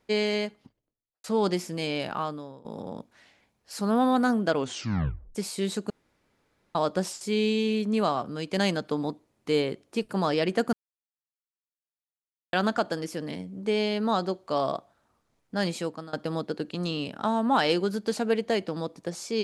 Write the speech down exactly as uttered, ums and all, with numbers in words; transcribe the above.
で、そうですね、あの、そのままなんだろう、で就職、まあ私には向いてないなと思って、っていうかまあやりたくやらなかったんですよね。で、まあどっか何しようかなって思った時に、ああまあ英語ずっと喋りたいと思ってたし、